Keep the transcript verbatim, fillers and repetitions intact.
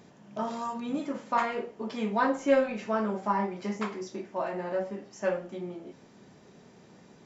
uh we need to find okay once here reach one oh five we just need to speak for another fif~ seventeen minute